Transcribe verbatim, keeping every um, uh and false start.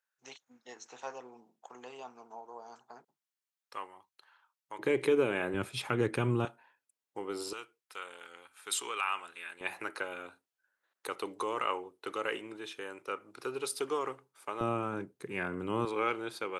دي الاستفادة الكلية من الموضوع يعني فاهم. طبعا اوكي كده يعني مفيش حاجة كاملة، وبالذات آه، في سوق العمل. يعني احنا ك كتجار او تجارة انجليش، هي انت بتدرس تجارة، فانا ك- يعني من وانا صغير نفسي ابقى